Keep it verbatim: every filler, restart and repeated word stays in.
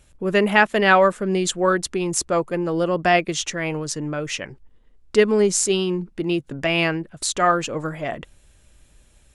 Within half an hour from these words being spoken, the little baggage train was in motion, dimly seen beneath the band of stars overhead.